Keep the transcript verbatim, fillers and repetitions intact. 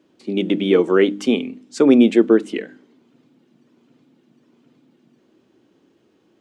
You need to be over eighteen, so we need your birth year.